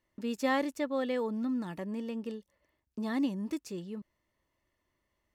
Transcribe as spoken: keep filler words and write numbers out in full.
വിചാരിച്ച പോലെ ഒന്നും നടന്നില്ലെങ്കിൽ ഞാൻ എന്ത് ചെയ്യും?